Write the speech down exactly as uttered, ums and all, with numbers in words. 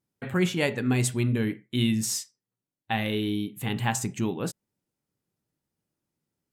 I appreciate that Mace Windu is a fantastic duelist.